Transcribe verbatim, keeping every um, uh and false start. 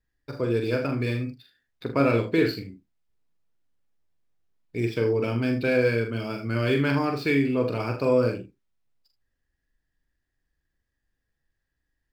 La joyería también que para los piercing. Y seguramente me va, me va a ir mejor si lo trabaja todo él.